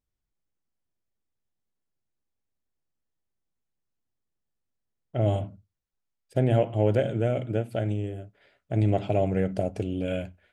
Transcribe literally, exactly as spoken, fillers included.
اه ثانية، هو هو ده ده ده في انهي انهي مرحلة عمرية بتاعت ال